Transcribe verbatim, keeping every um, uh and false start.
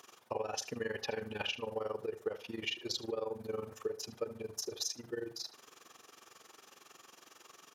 Alaska Maritime National Wildlife Refuge is well known for its abundance of seabirds.